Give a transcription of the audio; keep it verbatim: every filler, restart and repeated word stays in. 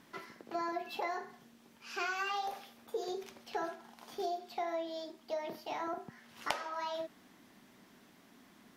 Virtual Hi Teacher Teacher Yourself How I